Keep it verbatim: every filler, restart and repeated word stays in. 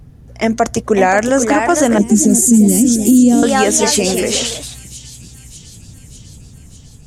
En particular, en particular los grupos de noticias English y L D S English.